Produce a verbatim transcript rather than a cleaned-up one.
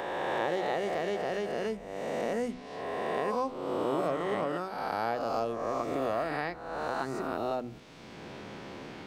Từ từ tăng sức mạnh lên.